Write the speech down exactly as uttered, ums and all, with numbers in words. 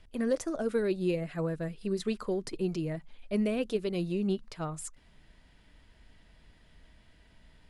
In a little over a year, however, he was recalled to India and there given a unique task.